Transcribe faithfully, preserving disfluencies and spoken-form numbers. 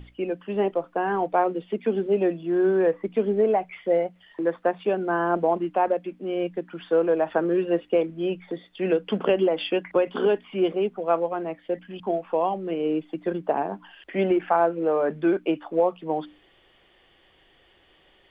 ce qui est le plus important. On parle de sécuriser le lieu, sécuriser l'accès, le stationnement, bon, des tables à pique-nique, tout ça, là, la fameuse escalier qui se situe là, tout près de la chute va être retirée pour avoir un accès plus conforme et sécuritaire. Puis les phases là, deux et trois qui vont